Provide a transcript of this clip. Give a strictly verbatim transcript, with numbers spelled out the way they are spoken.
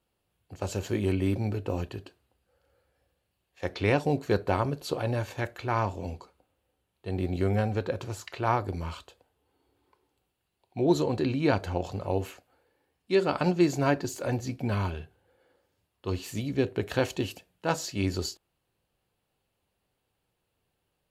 und was er für ihr Leben bedeutet. Verklärung wird damit zu einer Verklarung, denn den Jüngern wird etwas klar gemacht. Mose und Elia tauchen auf. Ihre Anwesenheit ist ein Signal. Durch sie wird bekräftigt, dass Jesus